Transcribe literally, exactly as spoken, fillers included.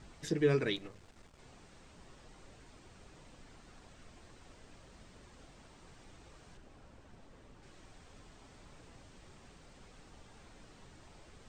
servir al reino.